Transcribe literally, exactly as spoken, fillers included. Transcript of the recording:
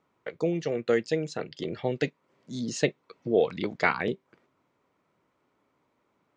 公眾對精神健康的意識和了解